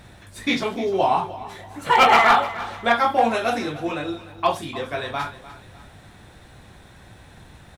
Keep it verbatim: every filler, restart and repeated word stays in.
สีชมพูเหรอใช่แล้วแล้วกระโปรงเธอก็สีชมพูแล้วเอาสีเดียวกันเลยป่ะ